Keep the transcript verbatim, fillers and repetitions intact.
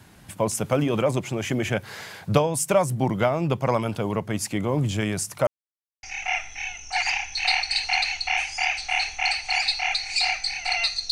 W Polsce P L I od razu przenosimy się do Strasburga, do Parlamentu Europejskiego, gdzie jest